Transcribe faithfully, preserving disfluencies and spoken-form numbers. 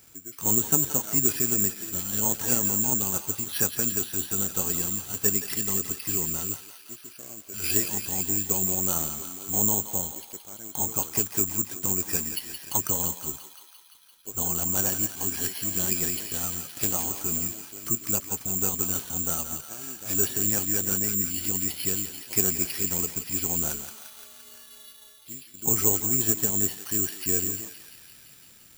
Quand nous sommes sortis de chez le médecin et entrés un moment dans la petite chapelle de ce sanatorium, a-t-elle écrit dans le petit journal, j'ai entendu dans mon âme, mon enfant, encore quelques gouttes dans le calice, encore un peu. Dans la maladie progressive et inguérissable, elle a reconnu toute la profondeur de l'insondable, et le Seigneur lui a donné une vision du ciel qu'elle a décrite dans le petit journal. Aujourd'hui, j'étais en esprit au ciel,